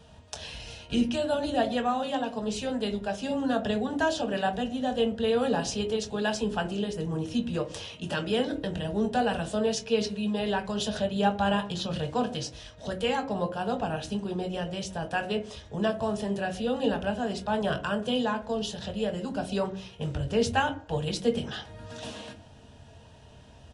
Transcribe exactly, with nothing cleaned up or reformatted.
Izquierda Unida lleva hoy a la Comisión de Educación una pregunta sobre la pérdida de empleo en las siete escuelas infantiles del municipio y también pregunta las razones que esgrime la Consejería para esos recortes. U G T ha convocado para las cinco y media de esta tarde una concentración en la Plaza de España ante la Consejería de Educación en protesta por este tema.